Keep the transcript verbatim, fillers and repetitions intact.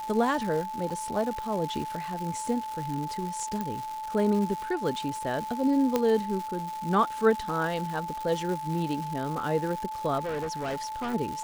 The latter made a slight apology for having sent for him to his study, claiming the privilege, he said, of an invalid who could not for a time have the pleasure of meeting him either at the club or at his wife's parties.